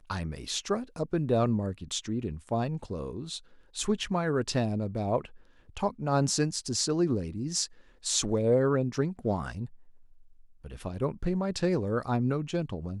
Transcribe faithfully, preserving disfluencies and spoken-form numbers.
I may strut up and down Market Street in fine clothes, switch my rattan about, talk nonsense to silly ladies, swear and drink wine. But if I don't pay my tailor, I'm no gentleman.